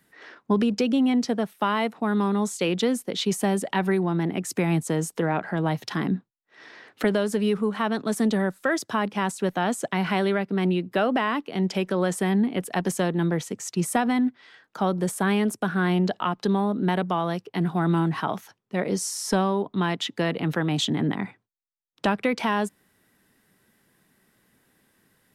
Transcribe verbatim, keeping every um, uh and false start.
We'll be digging into the five hormonal stages that she says every woman experiences throughout her lifetime. For those of you who haven't listened to her first podcast with us, I highly recommend you go back and take a listen. It's episode number sixty-seven, called The Science Behind Optimal Metabolic and Hormone Health. There is so much good information in there. Doctor Taz